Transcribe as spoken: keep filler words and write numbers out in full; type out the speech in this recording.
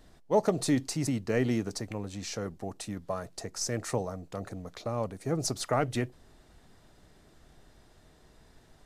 Welcome to T C Daily, the technology show brought to you by Tech Central. I'm Duncan McLeod. If you haven't subscribed yet,